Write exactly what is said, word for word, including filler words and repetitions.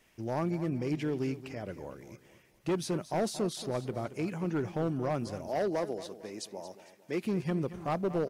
belonging in Major League category. Gibson also slugged about eight hundred home runs at all levels of baseball, making him the probable